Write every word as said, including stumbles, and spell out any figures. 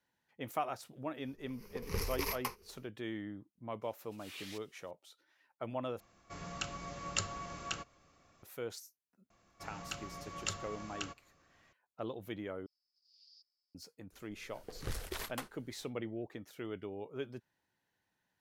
In fact, that's one in in because I, I sort of do mobile filmmaking workshops, and one of the, the first task is to just go and make a little video in three shots, and it could be somebody walking through a door. The, the